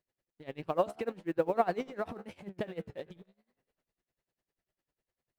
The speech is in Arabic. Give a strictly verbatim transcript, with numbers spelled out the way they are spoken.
يعني خلاص كده مش بيدوروا عليه، راحوا الناحيه الثانيه تقريبا.